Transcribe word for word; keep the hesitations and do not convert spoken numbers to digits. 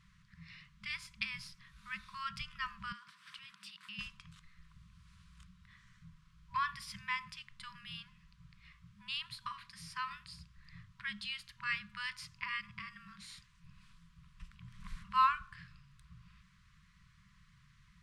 This is recording number twenty-eight on the semantic domain, names of the sounds produced by birds and animals. Bark,